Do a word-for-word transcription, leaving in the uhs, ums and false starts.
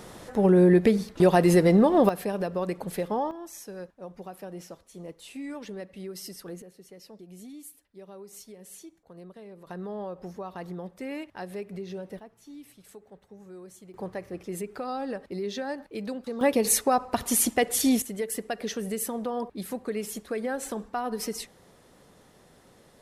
pour le, le pays. Il y aura des événements, on va faire d'abord des conférences, euh, on pourra faire des sorties nature, je vais m'appuyer aussi sur les associations qui existent. Il y aura aussi un site qu'on aimerait vraiment pouvoir alimenter avec des jeux interactifs. Il faut qu'on trouve aussi des contacts avec les écoles et les jeunes. Et donc, j'aimerais qu'elle soit participative, c'est-à-dire que c'est pas quelque chose de descendant. Il faut que les citoyens s'emparent de ces sujets.